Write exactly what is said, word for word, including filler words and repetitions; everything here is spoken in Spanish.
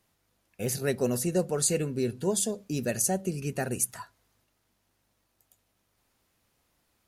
Es reconocido por ser un virtuoso y versátil guitarrista.